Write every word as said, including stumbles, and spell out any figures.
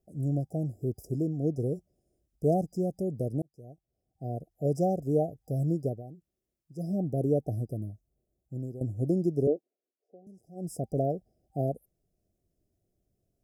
ᱧᱩᱢᱟᱠᱟᱱ hit film ᱢᱩᱫᱽᱨᱮ ᱯᱭᱟᱨ ᱠᱤᱭᱟ ᱛᱳ ᱰरना क्या ᱟᱨ ᱚᱣᱡᱟᱨ ᱨᱮᱭᱟᱜ ᱠᱟᱹᱦᱱᱤ ᱜᱟᱵᱟᱱ ᱡᱟᱦᱟᱸ ᱵᱟᱨᱭᱟ ᱛᱟᱦᱮᱸ ᱠᱟᱱᱟ᱾ ᱩᱱᱤ ᱨᱮᱱ ᱦᱩᱰᱤᱧ ᱜᱤᱫᱽᱨᱟᱹ ᱥᱳᱦᱮᱞ ᱠᱷᱟᱱ ᱥᱟᱯᱲᱟᱣ ᱟᱨ